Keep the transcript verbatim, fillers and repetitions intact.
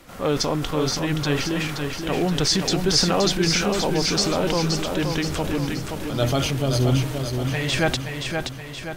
Alles andere ist nebensächlich. Da oben, das sieht so ein bisschen aus wie ein Schiff, aber das ist leider mit dem Ding verbunden. An der falschen Person. Ich werd, ich werd, ich werd.